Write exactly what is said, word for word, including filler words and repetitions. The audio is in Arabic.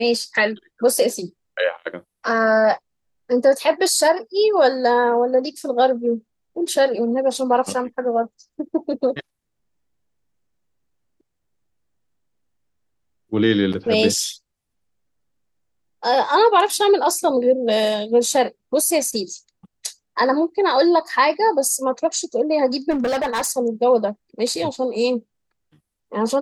ماشي حلو. بص يا سيدي. اي حاجه. آه، انت بتحب الشرقي ولا ولا ليك في الغربي؟ قول شرقي والنبي عشان ما بعرفش اعمل حاجه غلط. قولي لي اللي تحبيه. ماشي. آه، انا ما بعرفش اعمل اصلا غير آه، غير شرقي. بص يا سيدي، انا ممكن اقول لك حاجه بس ما تروحش تقول لي هجيب من بلبن عسل والجو ده، ماشي؟ عشان ايه؟ يعني عشان